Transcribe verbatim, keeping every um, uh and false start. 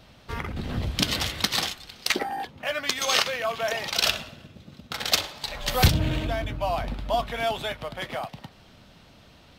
Enemy U A V overhead. Extraction is standing by. Mark an L Z for pickup.